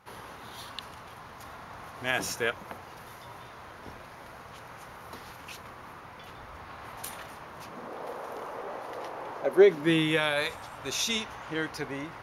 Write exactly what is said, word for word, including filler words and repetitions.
Now step. I've rigged the, uh, the sheet here to the